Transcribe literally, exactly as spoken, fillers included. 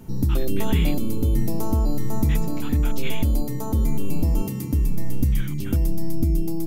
I believe it's kind of a game.